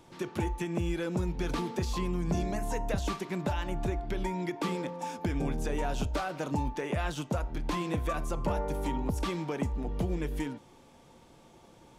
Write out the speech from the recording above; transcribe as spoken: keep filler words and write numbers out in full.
De prietenii rămân pierdute și nu nimeni să te ajute când anii trec pe lângă tine. Pe mulți ai ajutat, dar nu te-ai ajutat pe tine. Viața bate filmul, schimbă ritmul, pune film.